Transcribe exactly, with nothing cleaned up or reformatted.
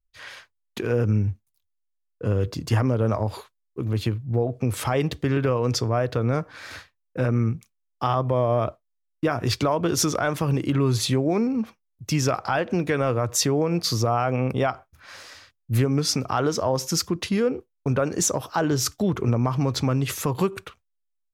ähm, äh, die, die haben ja dann auch irgendwelche woken Feindbilder und so weiter, ne? Ähm, aber ja, ich glaube, es ist einfach eine Illusion dieser alten Generation zu sagen, ja, wir müssen alles ausdiskutieren und dann ist auch alles gut und dann machen wir uns mal nicht verrückt.